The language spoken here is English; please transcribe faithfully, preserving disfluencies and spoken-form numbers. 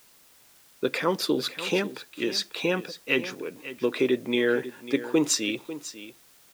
The council's camp is Camp Edgewood, located near DeQuincy,